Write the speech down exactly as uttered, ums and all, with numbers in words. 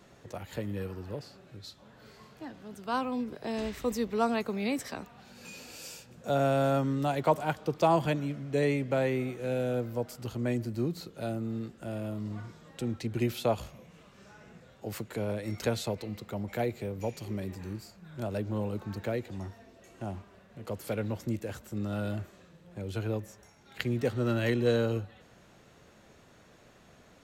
Ik had eigenlijk geen idee wat het was. Dus. Ja, want waarom uh, vond u het belangrijk om hierheen te gaan? Um, nou, ik had eigenlijk totaal geen idee bij uh, wat de gemeente doet. En um, toen ik die brief zag of ik uh, interesse had om te komen kijken wat de gemeente doet. Ja, leek me wel leuk om te kijken, maar ja, ik had verder nog niet echt een... Uh, ja, hoe zeg je dat? Ik ging niet echt met een hele